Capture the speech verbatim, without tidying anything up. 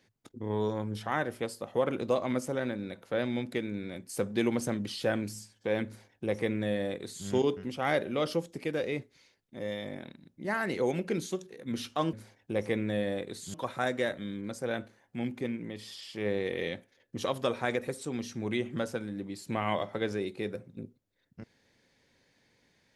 ومش عارف يا اسطى حوار الإضاءة مثلا، انك فاهم ممكن تستبدله مثلا بالشمس، فاهم. لكن آه، الصوت مش عارف، اللي هو شفت كده ايه. آه، يعني هو ممكن الصوت مش أنق، لكن آه، الصوت حاجة مثلا ممكن مش آه، مش أفضل حاجة، تحسه مش مريح مثلا اللي بيسمعه أو حاجة زي كده.